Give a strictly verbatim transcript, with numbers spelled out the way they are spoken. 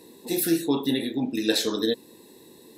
¿Qué fijo tiene que cumplir las órdenes?